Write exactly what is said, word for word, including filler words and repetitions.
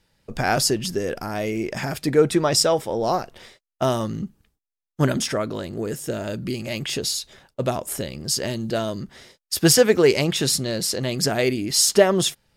a passage that I have to go to myself a lot um, when I'm struggling with uh, being anxious about things. And um, specifically, anxiousness and anxiety stems